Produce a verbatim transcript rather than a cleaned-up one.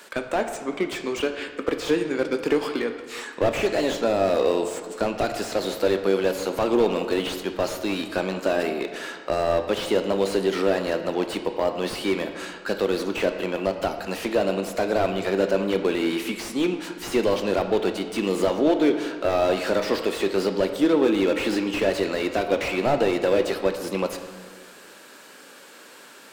ВКонтакте выключено уже на протяжении, наверное, трех лет. Вообще, конечно, в ВКонтакте сразу стали появляться в огромном количестве посты и комментарии э, почти одного содержания, одного типа по одной схеме, которые звучат примерно так. Нафига нам Инстаграм, никогда там не были, и фиг с ним, все должны работать, идти на заводы, э, и хорошо, что все это заблокировали, и вообще замечательно, и так вообще и надо, и давайте хватит заниматься